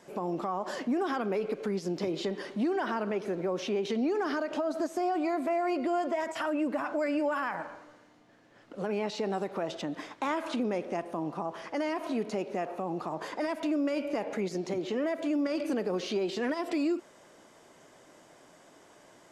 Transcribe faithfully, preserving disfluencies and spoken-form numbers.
phone call. You know how to make a presentation. You know how to make the negotiation. You know how to close the sale. You're very good. That's how you got where you are. But let me ask you another question. After you make that phone call, and after you take that phone call, and after you make that presentation, and after you make the negotiation, and after you